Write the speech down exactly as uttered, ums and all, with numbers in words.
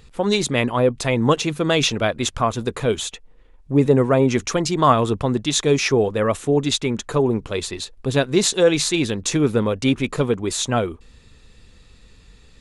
From these men I obtained much information about this part of the coast. Within a range of twenty miles upon the Disco shore there are four distinct coaling places, but at this early season two of them are deeply covered with snow.